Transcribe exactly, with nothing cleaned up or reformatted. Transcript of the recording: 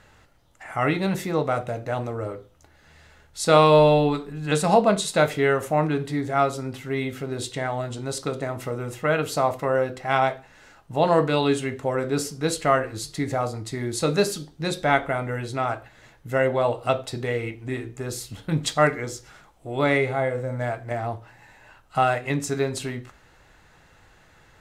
How are you going to feel about that down the road? So there's a whole bunch of stuff here formed in two thousand three for this challenge, and this goes down further. Threat of software attack, vulnerabilities reported. This this chart is two thousand two. So this this backgrounder is not very well up to date. This chart is way higher than that now. Uh, incidents report.